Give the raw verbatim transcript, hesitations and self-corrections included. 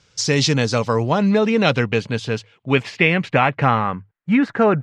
Cision has over one million other businesses with Stamps dot com. Use code